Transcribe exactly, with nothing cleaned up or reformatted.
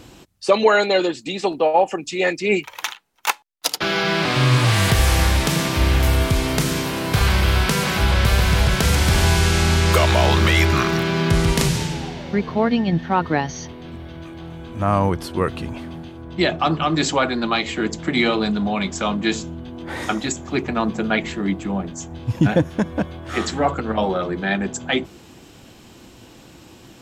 Somewhere in there, there's Diesel Doll from T N T. Recording in progress. Now it's working. Yeah, I'm I'm just waiting to make sure. It's pretty early in the morning, so I'm just I'm just clicking on to make sure he joins. Uh, it's rock and roll early, man. It's eight